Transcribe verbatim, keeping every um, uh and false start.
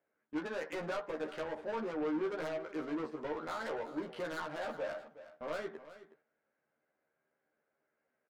You're going to end up like in California where you're going to have illegals to vote in Iowa. We cannot have that. All right?